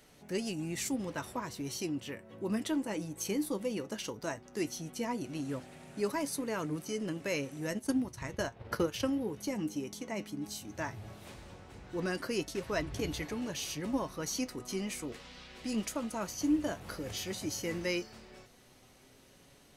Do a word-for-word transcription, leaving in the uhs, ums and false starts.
得益于树木的化学性质，我们正在以前所未有的手段对其加以利用。有害塑料如今能被源自木材的可生物降解替代品取代。我们可以替换电池中的石墨和稀土金属，并创造新的可持续纤维。